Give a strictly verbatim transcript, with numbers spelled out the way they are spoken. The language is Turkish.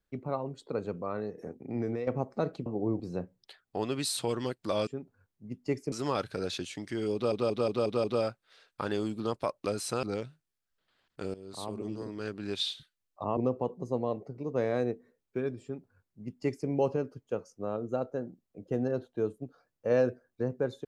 İyi para almıştır acaba? Hani ne, neye patlar ki bu oyun bize? Onu bir sormak Düşün, gideceksin. lazım arkadaşa. Çünkü o da o da o da o da o da, o da hani uyguna patlarsa da e, Abi sorun uygun. olmayabilir. Abi buna patlasa mantıklı da yani şöyle düşün. Gideceksin bir otel tutacaksın abi. Zaten kendine tutuyorsun. Eğer rehber